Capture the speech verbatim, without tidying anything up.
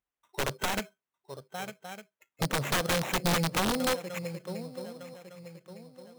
cortar, cortar, cortar, y pasar a segmento uno, segmento uno, segmento uno.